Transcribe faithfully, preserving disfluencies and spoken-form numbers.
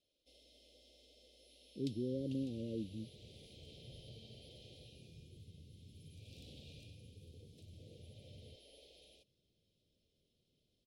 ejò wá mọ́ ara igi.